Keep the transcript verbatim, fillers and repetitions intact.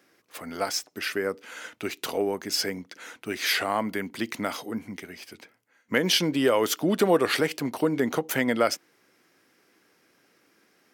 von Last beschwert, durch Trauer gesenkt, durch Scham den Blick nach unten gerichtet. Menschen, die aus gutem oder schlechtem Grund den Kopf hängen lassen,